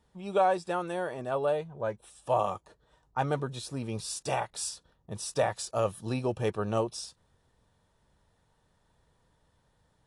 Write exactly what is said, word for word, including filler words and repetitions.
you guys down there in L A? Like, fuck. I remember just leaving stacks and stacks of legal paper notes